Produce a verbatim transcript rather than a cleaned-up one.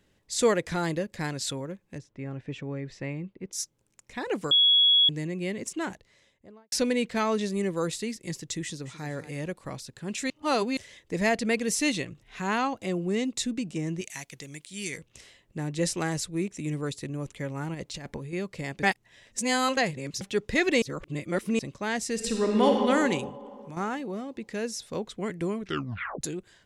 Sorta, kinda, kinda, sorta. That's the unofficial way of saying it's kind of ver- and then again, it's not. And like so many colleges and universities, institutions of higher ed across the country, oh, we, they've had to make a decision how and when to begin the academic year. Now, just last week, the University of North Carolina at Chapel Hill campus now after pivoting in classes to remote learning. Why? Well, because folks weren't doing what they wanted to